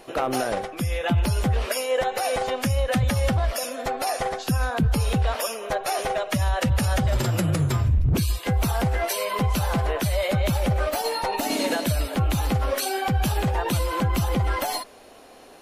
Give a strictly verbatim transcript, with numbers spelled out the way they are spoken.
कामना है। मेरा मुल्क मेरा देश मेरा ये वतन, शांति का उन्नति का प्यार का चमन, बेमिसाल है मेरा तन।